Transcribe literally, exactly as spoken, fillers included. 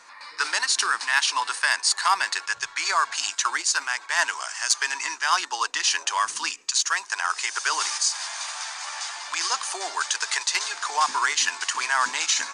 The Minister of National Defense commented that the B R P Teresa Magbanua has been an invaluable addition to our fleet to strengthen our capabilities. We look forward to the continued cooperation between our nations